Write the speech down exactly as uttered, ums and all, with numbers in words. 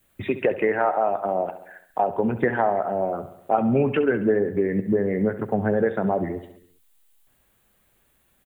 y sí que aqueja a, a, a, ¿cómo es que es? a, a, a muchos de, de, de, de nuestros congéneres samarios.